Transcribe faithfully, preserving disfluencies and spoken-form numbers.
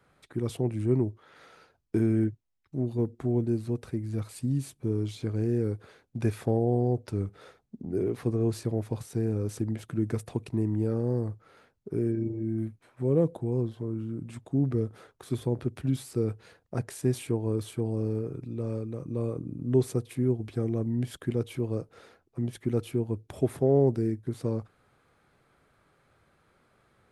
articulation du genou. Euh, pour, pour les autres exercices, euh, je dirais euh, des fentes. Il faudrait aussi renforcer euh, ses muscles gastrocnémiens. Et voilà quoi. Je- Du coup, ben, que ce soit un peu plus euh, axé sur, euh, sur euh, la, la, la- l'ossature ou bien la musculature, euh, la musculature profonde et que ça